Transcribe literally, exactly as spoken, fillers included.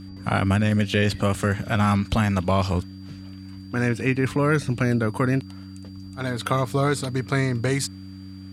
Hi, my name is Jace Puffer, and I'm playing the bajo. My name is A J Flores. I'm playing the accordion. My name is Carl Flores. I'll be playing bass.